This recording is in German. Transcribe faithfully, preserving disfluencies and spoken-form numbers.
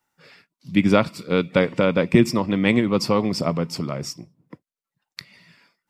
Wie gesagt, äh, da, da, da gilt es noch eine Menge Überzeugungsarbeit zu leisten.